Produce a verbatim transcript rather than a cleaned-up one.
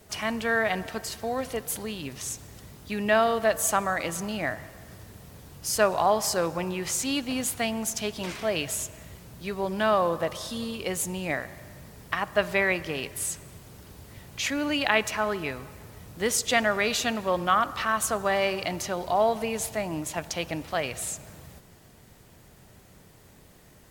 tender and puts forth its leaves, you know that summer is near. So also, when you see these things taking place, you will know that he is near, at the very gates. Truly, I tell you, this generation will not pass away until all these things have taken place.